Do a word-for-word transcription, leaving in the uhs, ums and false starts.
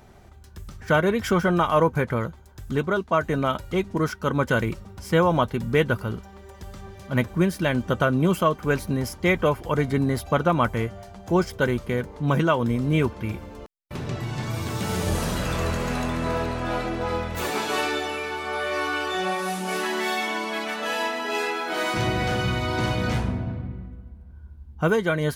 શારીરિક શોષણના આરોપ હેઠળ લિબરલ પાર્ટીના એક પુરુષ કર્મચારી સેવામાંથી બેદખલ. અને ક્વીન્સલેન્ડ તથા ન્યૂ સાઉથ વેલ્સની સ્ટેટ ઓફ ઓરિજિનની સ્પર્ધા માટે કોચ તરીકે મહિલાઓની નિયુક્તિ. હવે જાણીએ